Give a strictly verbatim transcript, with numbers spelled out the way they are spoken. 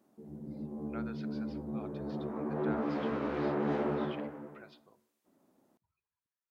Another successful artist on the dance tour is Jane Creswell.